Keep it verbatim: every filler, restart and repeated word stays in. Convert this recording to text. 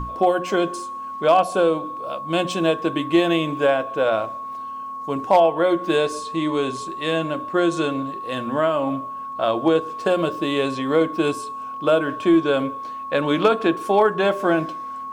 portraits. We also mentioned at the beginning that uh, when Paul wrote this, he was in a prison in Rome uh, with Timothy as he wrote this letter to them. And we looked at four different